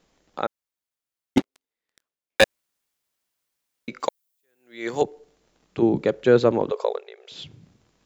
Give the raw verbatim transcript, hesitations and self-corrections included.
We hope to capture some of the common names.